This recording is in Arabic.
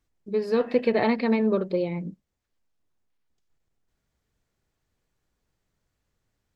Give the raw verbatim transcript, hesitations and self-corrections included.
بالظبط كده، انا كمان برضه يعني.